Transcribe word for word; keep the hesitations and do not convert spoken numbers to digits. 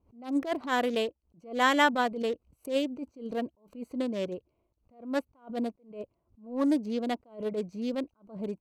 നംഗർഹാറിലെ ജലാലാബാദിലെ save the children ഓഫീസിനു നേരെ ധർമ്മസ്ഥാപനത്തിന്റെ മൂന്ന് ജീവനക്കാരുടെ ജീവൻ അപഹരിച്ച